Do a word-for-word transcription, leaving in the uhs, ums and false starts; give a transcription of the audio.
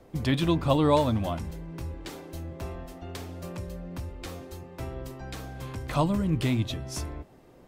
Digital color all-in-one. Color engages.